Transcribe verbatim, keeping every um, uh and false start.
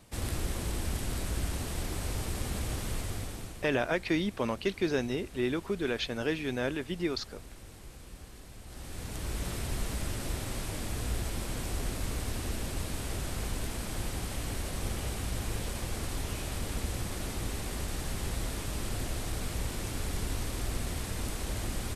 Elle a accueilli pendant quelques années les locaux de la chaîne régionale Vidéoscope.